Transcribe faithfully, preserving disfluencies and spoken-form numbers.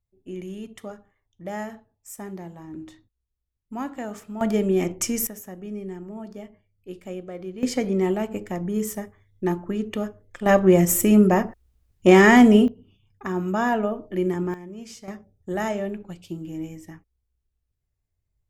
iliitwa Dar Sunderland. Mwaka elfu moja mia tisa sabini na moja ikaibadilisha jina lake kabisa na kuitwa klabu ya Simba, yaani ambalo linamaanisha lion kwa Kiingereza.